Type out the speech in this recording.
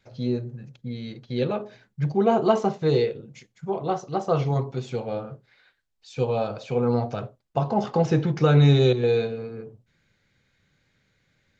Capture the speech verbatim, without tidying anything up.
qui est, qui, qui est là. Du coup, là, là ça fait, tu, tu vois, là, là, ça joue un peu sur, euh, sur, euh, sur le mental. Par contre, quand c'est toute l'année, euh,